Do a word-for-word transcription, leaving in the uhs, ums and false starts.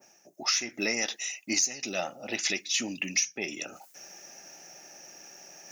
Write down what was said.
Uschè bler es eir la reflecziun d'ün spejel.